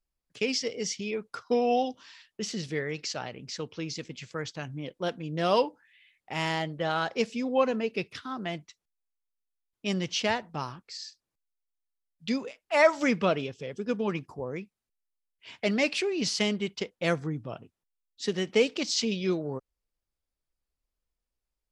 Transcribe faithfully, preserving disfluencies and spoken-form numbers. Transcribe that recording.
Kesa is here. Cool. This is very exciting. So please, if it's your first time here, let me know. And uh, if you want to make a comment in the chat box, do everybody a favor. Good morning, Corey. And make sure you send it to everybody so that they can see your work.